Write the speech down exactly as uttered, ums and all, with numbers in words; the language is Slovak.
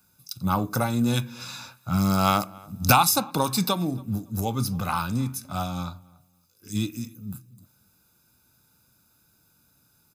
na Ukrajine. Dá sa proti tomu vôbec brániť?